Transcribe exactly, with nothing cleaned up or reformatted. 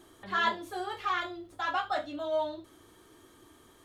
ทันซื้อทันสตาร์บัคเปิดกี่โมง